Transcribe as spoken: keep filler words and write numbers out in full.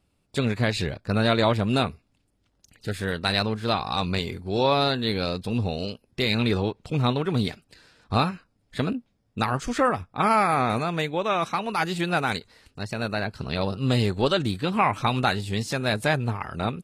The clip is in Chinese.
正式开始，跟大家聊什么呢？就是大家都知道啊，美国这个总统电影里头通常都这么演啊，什么哪儿出事了啊？那美国的航母打击群在哪里？那现在大家可能要问，美国的里根号航母打击群现在在哪儿呢？